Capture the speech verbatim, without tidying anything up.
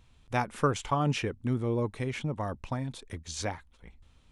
That first Han ship knew the location of our plants exactly.